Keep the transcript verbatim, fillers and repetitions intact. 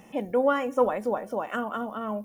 เห็นด้วยสวยสวยสวยเอาเอาเอา